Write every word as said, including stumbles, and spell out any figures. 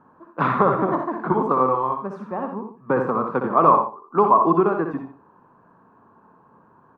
Comment ça va, Laura? Bah super, et vous? Ben ça va très bien. Alors, Laura, au-delà d'être une